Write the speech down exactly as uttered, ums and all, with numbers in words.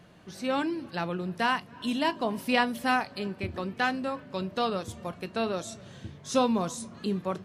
La voluntad y la confianza en que contando con todos, porque todos somos importantes,